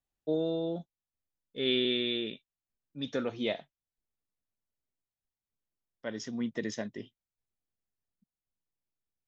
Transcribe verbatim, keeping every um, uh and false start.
o eh, mitología. Parece muy interesante.